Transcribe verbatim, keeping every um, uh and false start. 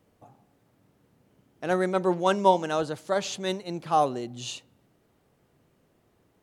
And I remember one moment, I was a freshman in college,